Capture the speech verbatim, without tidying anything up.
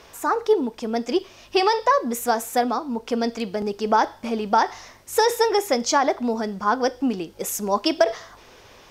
असम के मुख्यमंत्री हिमंता बिस्वा शर्मा मुख्यमंत्री बनने के बाद पहली बार सरसंघ संचालक मोहन भागवत मिले। इस मौके पर